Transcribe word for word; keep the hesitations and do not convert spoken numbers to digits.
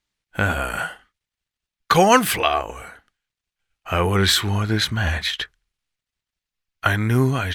Ah, cornflower. I would have swore this matched. I knew I